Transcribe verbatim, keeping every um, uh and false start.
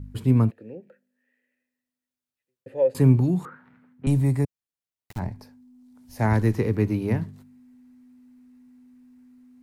ist niemand genug. Aus dem Buch Ewige Zeit, Saadet Ebediyye.